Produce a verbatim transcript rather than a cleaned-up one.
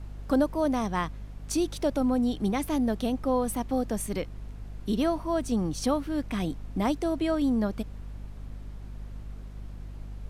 このコーナーは地域とともに皆さんの健康をサポートする医療法人消風会内藤病院の手